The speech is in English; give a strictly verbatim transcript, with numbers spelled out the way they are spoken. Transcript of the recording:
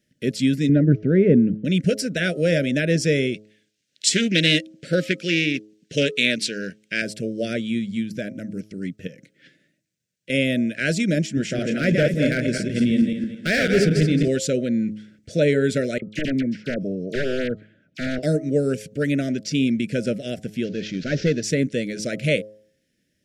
it's usually number three. And when he puts it that way, I mean, that is a two-minute, perfectly put answer as to why you use that number three pick. And as you mentioned, Rashad, and I definitely have this opinion. I have this opinion more so when players are like getting in trouble or uh, aren't worth bringing on the team because of off-the-field issues. I say the same thing. It's like, hey,